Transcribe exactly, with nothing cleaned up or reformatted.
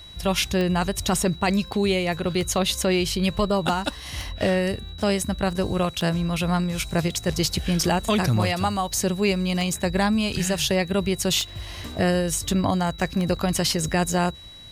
troszczy, nawet czasem panikuje, jak robię coś, co jej się nie podoba. To jest naprawdę urocze, mimo że mam już prawie czterdzieści pięć lat. Oj, tak, tam, moja mama obserwuje mnie na Instagramie i zawsze jak robię coś, z czym ona tak nie do końca się zgadza,